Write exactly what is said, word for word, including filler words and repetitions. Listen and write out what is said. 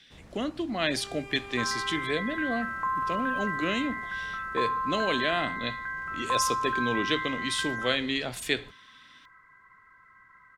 Quanto mais competências tiver, melhor. Então é um ganho, é, não olhar, né, e essa tecnologia, quando isso vai me afetar